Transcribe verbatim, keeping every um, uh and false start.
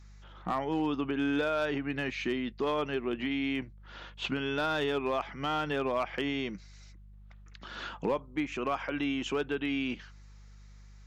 أعوذ بالله من الشيطان الرجيم بسم الله الرحمن الرحيم رب اشرح لي صدري